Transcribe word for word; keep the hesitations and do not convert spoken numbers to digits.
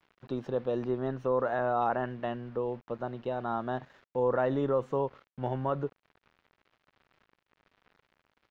तीसरे पेल जिवेंस और are N टेंडो पता नहीं क्या नाम है, और राइली रोसो, मोहम्मद